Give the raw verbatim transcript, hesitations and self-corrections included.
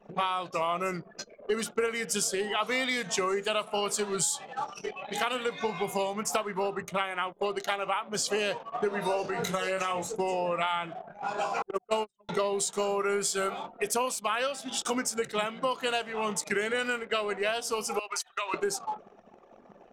piled on, and it was brilliant to see. I really enjoyed it. I thought it was the kind of Liverpool performance that we've all been crying out for, the kind of atmosphere that we've all been crying out for, and you know, goals from goal scorers. Um, it's all smiles. We just come into the Glen book and everyone's grinning and going, yeah, sort of almost forgot what this